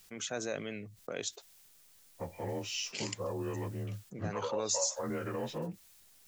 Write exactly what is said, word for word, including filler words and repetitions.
مش هزهق منه فقشطة. طب خلاص فل أوي، يلا بينا. يعني خلاص ثانية كده مثلا.